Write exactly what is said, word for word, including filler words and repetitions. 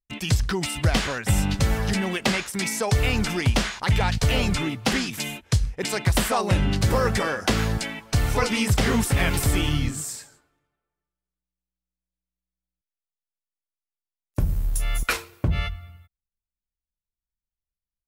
these goose rappers. You know it makes me so angry. I got angry beef. It's like a sullen burger for these goose M Cs.